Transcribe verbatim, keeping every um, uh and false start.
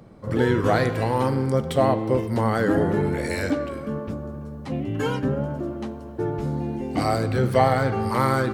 Probably right on the top of my own head. I divide my